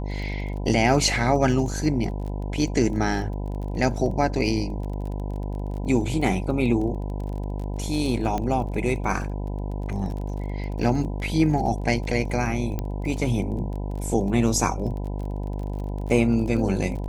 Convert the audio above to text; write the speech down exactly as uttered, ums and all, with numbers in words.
แล้วเช้าวันรุ่งขึ้นเนี่ยพี่ตื่นมาแล้วพบว่าตัวเองอยู่ที่ไหนก็ไม่รู้ที่ล้อมรอบไปด้วยป่าแล้วพี่มองออกไปไกลๆพี่จะเห็นฝูงไดโนเสาร์เต็มไปหมดเลย